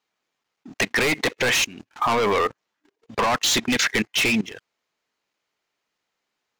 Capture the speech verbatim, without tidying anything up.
The Great Depression, however, brought significant changes.